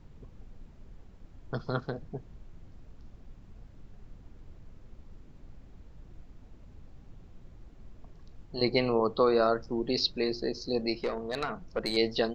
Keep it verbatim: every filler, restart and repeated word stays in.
लेकिन वो तो यार टूरिस्ट प्लेस है इसलिए दिखे होंगे ना, पर ये जन